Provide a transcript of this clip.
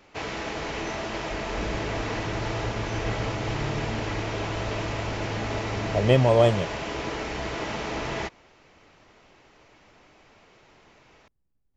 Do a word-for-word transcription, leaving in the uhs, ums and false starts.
El mismo dueño.